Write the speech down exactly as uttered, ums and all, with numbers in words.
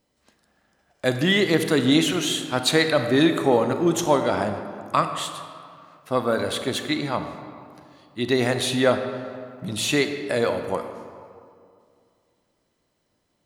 At lige efter Jesus har talt om hvedekornet, udtrykker han angst for, hvad der skal ske ham, i det han siger, min sjæl er i oprør.